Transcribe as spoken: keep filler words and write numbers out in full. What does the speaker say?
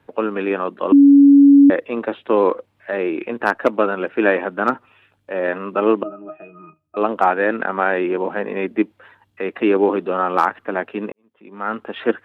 boqol milyan oo dollar inkastoo ay inta ka badan la filay haddana dalal badan waxay lan qaadeen ama ay yabooheen inay dib ay ka yaboohi doonaan lacagta laakiin intii maanta shirka